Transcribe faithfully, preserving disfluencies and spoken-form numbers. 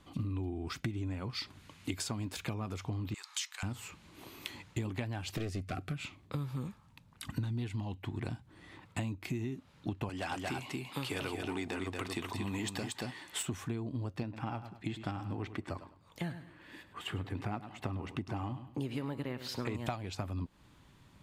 nos Pirineus e que são intercaladas com um dia de descanso, ele ganha as três etapas, uhum. na mesma altura em que o Togliatti, uhum. que era que era o líder, líder do Partido, do Partido Comunista, Comunista, sofreu um atentado e está no hospital. Ah. Sofreu um atentado, está no hospital. E havia uma greve, se não me engano. A Itália estava no